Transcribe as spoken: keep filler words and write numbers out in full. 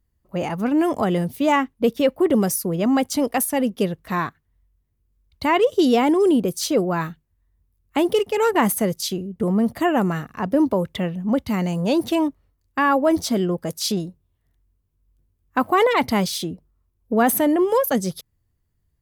Akwai a birnin Olympia da ke kudu maso yammacin ƙasar Girka. Tarihi ya nuni da cewa an ƙirƙiro gasar ce domin karrama abin bautar mutanen yankin a wancan lokaci. A kwana a tashi, wasannin motsa jiki